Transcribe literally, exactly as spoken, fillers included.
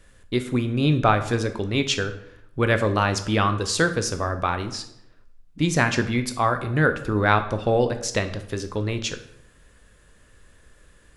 If we mean by physical nature whatever lies beyond the surface of our bodies, these attributes are inert throughout the whole extent of physical nature.